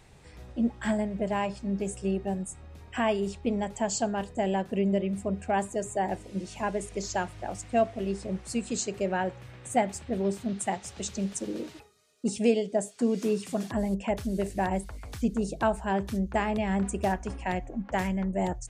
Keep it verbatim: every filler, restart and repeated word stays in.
in allen Bereichen des Lebens. Hi, ich bin Natascha Martella, Gründerin von Trust Yourself und ich habe es geschafft, aus körperlicher und psychischer Gewalt selbstbewusst und selbstbestimmt zu leben. Ich will, dass du dich von allen Ketten befreist, die dich aufhalten, deine Einzigartigkeit und deinen Wert